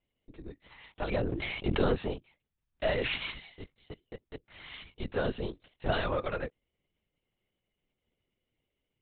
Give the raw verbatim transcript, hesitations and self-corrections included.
Tá ligado? Então assim, é... então assim, sei lá, eu agora